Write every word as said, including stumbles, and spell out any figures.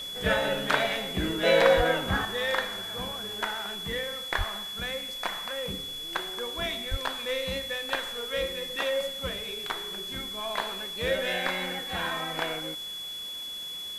Gentlemen, you better not. Going around here from place to place. The way you live in this really disgrace, but you gonna give it.